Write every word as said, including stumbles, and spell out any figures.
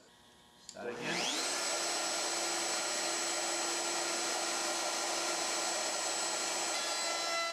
Start again.